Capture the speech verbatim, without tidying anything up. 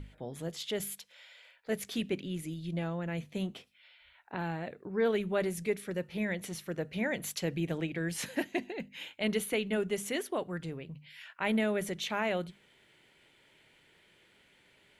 Let's just, let's keep it easy, you know, and I think uh, really what is good for the parents is for the parents to be the leaders and to say, no, this is what we're doing. I know as a child,